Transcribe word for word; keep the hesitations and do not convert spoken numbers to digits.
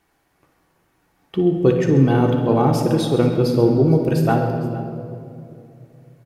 Tų pačių metų pavasarį surengtas albumo pristatymas.